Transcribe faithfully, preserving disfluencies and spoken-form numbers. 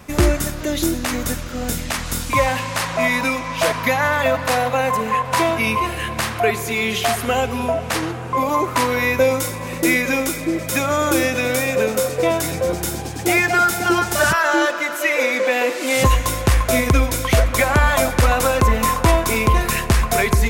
Я иду, шагаю по воде, и я пройти еще смогу. Уху, иду, иду, иду, иду, иду, иду туда, где тебя нет. Иду, шагаю по воде, и я пройти